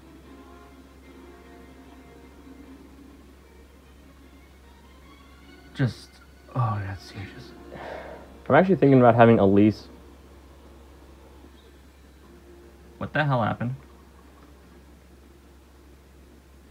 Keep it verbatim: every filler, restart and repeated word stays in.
Just, oh, that's serious. I'm actually thinking about having Elise. What the hell happened?